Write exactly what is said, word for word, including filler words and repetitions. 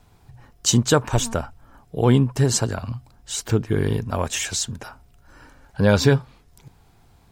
진짜 팟이다. 오인태 사장 스튜디오에 나와주셨습니다. 안녕하세요.